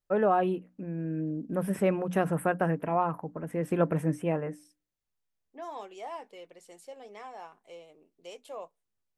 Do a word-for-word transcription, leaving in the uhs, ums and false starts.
Hoy lo hay, mm, no sé si hay muchas ofertas de trabajo, por así decirlo, presenciales. No, olvídate, presencial no hay nada. Eh, de hecho,